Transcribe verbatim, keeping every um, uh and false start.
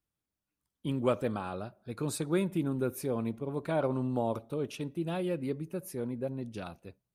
In Guatemala le conseguenti inondazioni provocarono un morto e centinaia di abitazioni danneggiate.